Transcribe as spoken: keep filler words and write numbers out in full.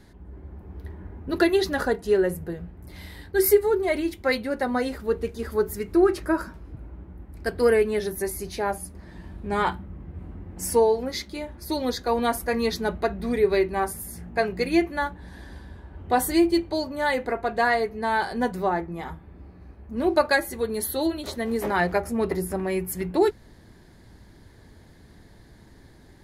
Ну, конечно, хотелось бы. Но сегодня речь пойдет о моих вот таких вот цветочках, которые нежатся сейчас на солнышке. Солнышко у нас, конечно, поддуривает нас конкретно. Посветит полдня и пропадает на, на два дня. Ну, пока сегодня солнечно, не знаю, как смотрятся мои цветочки.